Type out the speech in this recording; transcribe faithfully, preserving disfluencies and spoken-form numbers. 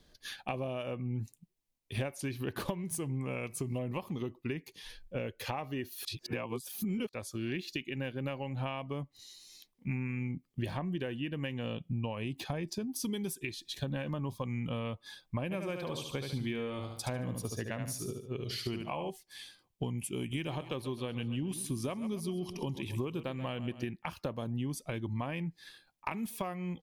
Aber ähm, herzlich willkommen zum, äh, zum neuen Wochenrückblick. Äh, K W vier, das richtig in Erinnerung habe. Wir haben wieder jede Menge Neuigkeiten, zumindest ich. Ich kann ja immer nur von äh, meiner Seite, Seite aus sprechen. Wir teilen uns das ja ganz äh, schön auf. Und äh, jeder hat da so seine News zusammengesucht. Und ich würde dann mal mit den Achterbahn-News allgemein anfangen